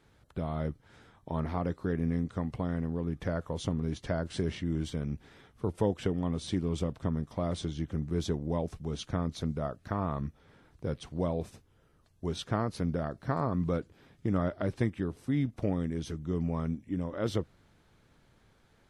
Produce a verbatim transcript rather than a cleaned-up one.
dive on how to create an income plan and really tackle some of these tax issues. And for folks that want to see those upcoming classes, you can visit wealth wisconsin dot com. That's wealth wisconsin dot com. But, you know, I, I think your fee point is a good one. You know, as a